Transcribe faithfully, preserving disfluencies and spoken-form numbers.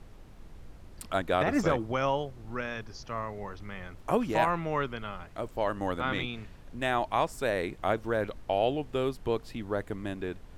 I gotta that is say. a well-read Star Wars man. Oh yeah, far more than I. Oh, far more than I me. Mean, now I'll say I've read all of those books he recommended